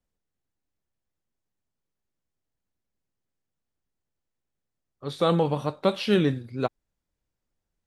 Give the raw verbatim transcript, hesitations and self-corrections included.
اصلا ما بخططش